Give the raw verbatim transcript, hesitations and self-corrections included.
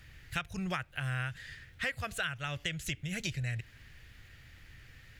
ครับคุณวัดให้ความสะอาดเราเต็มสิบนี่ให้กี่คะแนน